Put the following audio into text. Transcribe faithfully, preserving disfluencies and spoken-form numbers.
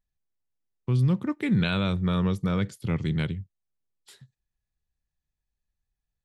Pues no creo que nada, nada más nada extraordinario.